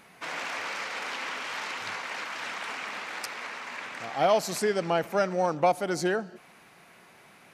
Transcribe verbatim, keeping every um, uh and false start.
I also see that my friend Warren Buffett is here.